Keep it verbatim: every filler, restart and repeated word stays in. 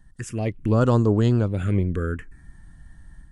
It's like blood on the wing of a hummingbird.